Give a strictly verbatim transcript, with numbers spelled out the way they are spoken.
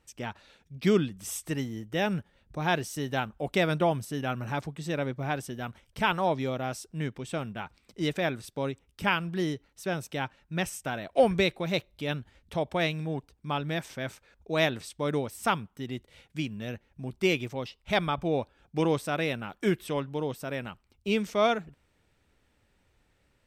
guldstriden på herrsidan och även damsidan, men här fokuserar vi på herrsidan, kan avgöras nu på söndag. I F Elfsborg kan bli svenska mästare om B K Häcken tar poäng mot Malmö F F och Elfsborg då samtidigt vinner mot Degerfors hemma på Borås Arena, utsåld Borås Arena. Inför